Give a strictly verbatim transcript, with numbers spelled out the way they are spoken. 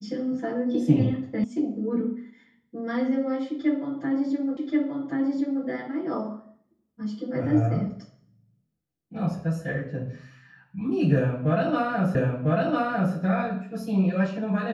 gente não sabe o que que vem Sim. atrás, seguro, mas eu acho que a vontade de mu que a vontade de mudar é maior. Acho que vai dar Aham. certo. Não, você tá certa. Amiga, bora lá, você- bora lá. Você tá, tipo assim, eu acho que não vale